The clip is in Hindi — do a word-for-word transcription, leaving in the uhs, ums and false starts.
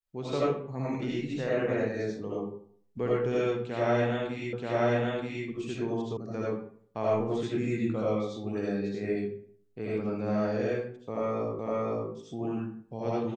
वो सब हम एक ही शहर में रहते हैं सब लोग। बट क्या है ना कि कुछ दोस्त मतलब आउट ऑफ सिटी जिनका स्कूल है, जैसे एक बंदा है उसका का स्कूल बहुत